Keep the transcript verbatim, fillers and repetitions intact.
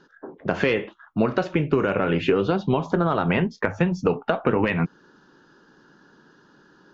De fet, moltes pintures religioses mostren elements que sens dubte provenen